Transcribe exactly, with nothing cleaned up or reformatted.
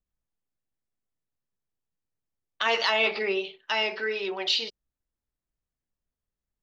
I I agree. I agree. When she's